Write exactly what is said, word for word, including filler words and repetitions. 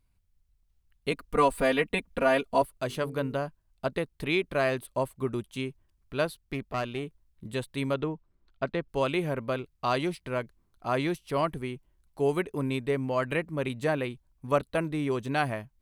ਇੱਕ prophylactic trial of ashwagandha ਅਤੇ three trials of guduchi plus pippali, yashtimadhu ਅਤੇ ਪੌਲੀਹਰਬਲ ਆਯੁਸ਼ ਡਰੱਗ ਆਯੁਸ਼ ਚੋਂਹਠ ਵੀ ਕੋਵਿਡ ਉੱਨੀ ਦੇ ਮੌਡਰੇਟ ਮਰੀਜ਼ਾਂ ਲਈ ਵਰਤਣ ਦੀ ਯੋਜਨਾ ਹੈ।